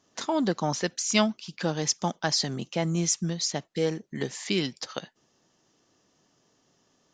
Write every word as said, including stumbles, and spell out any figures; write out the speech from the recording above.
l'électron de conception qui correspond à ce mécanisme s'appelle le filtre.